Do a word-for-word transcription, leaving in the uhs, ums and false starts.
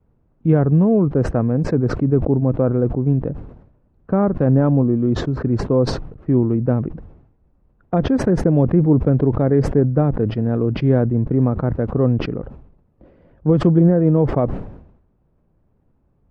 Iar Noul Testament se deschide cu următoarele cuvinte: Cartea neamului lui Iisus Hristos, fiul lui David. Acesta este motivul pentru care este dată genealogia din prima carte a Cronicilor. Voi sublinia din nou fapt